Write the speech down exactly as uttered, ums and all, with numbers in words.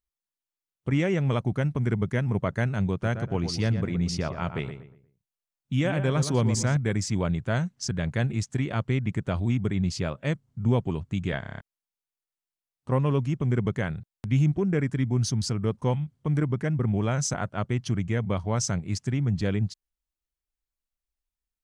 Pria yang melakukan penggerebekan merupakan anggota kepolisian berinisial A P. Ia adalah suami sah dari si wanita, sedangkan istri A P diketahui berinisial F, dua puluh tiga. Kronologi penggerebekan dihimpun dari tribun sumsel titik com. Penggerebekan bermula saat A P curiga bahwa sang istri menjalin